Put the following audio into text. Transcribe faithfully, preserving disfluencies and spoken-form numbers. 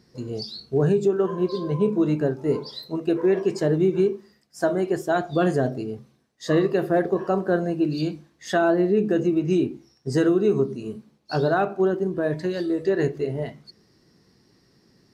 है। वही जो लोग नींद नहीं पूरी करते उनके पेट की चर्बी भी समय के साथ बढ़ जाती है। शरीर के फैट को कम करने के लिए शारीरिक गतिविधि ज़रूरी होती है। अगर आप पूरे दिन बैठे या लेटे रहते हैं